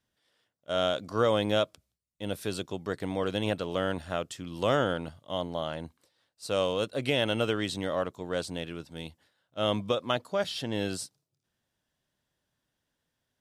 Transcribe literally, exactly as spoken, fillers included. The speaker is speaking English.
uh, growing up in a physical brick and mortar. Then he had to learn how to learn online. So, again, another reason your article resonated with me. Um, but my question is,